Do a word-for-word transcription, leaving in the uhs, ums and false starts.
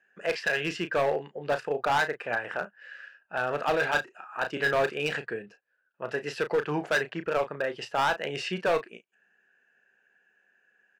extra risico om, om dat voor elkaar te krijgen. Uh, want anders had, had hij er nooit in gekund. Want het is de korte hoek waar de keeper ook een beetje staat. En je ziet ook